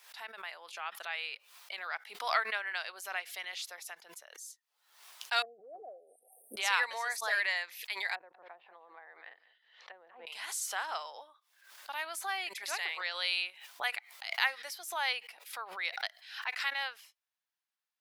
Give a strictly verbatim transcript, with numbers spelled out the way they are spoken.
time in my old job that I interrupt people. Or no, no, no. It was that I finished their sentences. Oh, really? Yeah. So you're more assertive like, in your other professional environment than with I me. I guess so. But I was like, do I really, like, I, I this was like, for real. I kind of,